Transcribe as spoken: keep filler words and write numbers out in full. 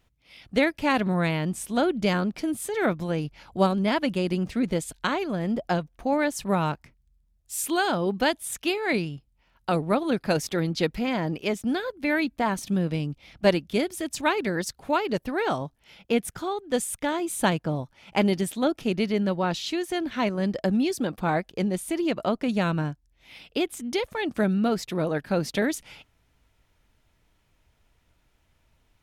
Their catamaran slowed down considerably while navigating through this island of porous rock. Slow but scary. A roller coaster in Japan is not very fast-moving, but it gives its riders quite a thrill. It's called the Sky Cycle, and it is located in the Washuzen Highland Amusement Park in the city of Okayama. It's different from most roller coasters.